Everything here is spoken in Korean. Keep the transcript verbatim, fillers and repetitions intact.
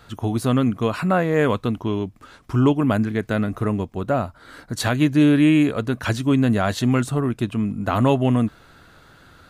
거기서는 그 하나의 어떤 그 블록을 만들겠다는 그런 것보다 자기들이 어떤 가지고 있는 야심을 서로 이렇게 좀 나눠보는